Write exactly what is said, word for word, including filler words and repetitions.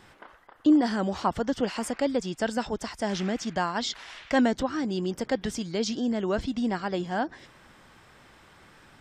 إنها محافظة الحسكة التي ترزح تحت هجمات داعش، كما تعاني من تكدس اللاجئين الوافدين عليها